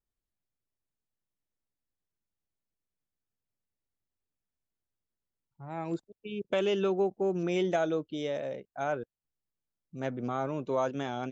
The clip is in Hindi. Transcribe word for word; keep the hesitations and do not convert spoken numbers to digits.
हाँ, उसकी पहले लोगों को मेल डालो कि "ए, यार मैं बीमार हूँ तो आज मैं आ नहीं